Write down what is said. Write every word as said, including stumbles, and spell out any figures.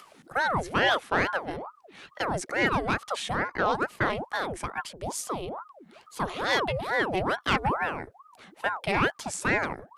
Granny was very afraid of him. It was Granny left to show all the fine things that were to be seen. So hand in hand they went everywhere, from garret to cellar,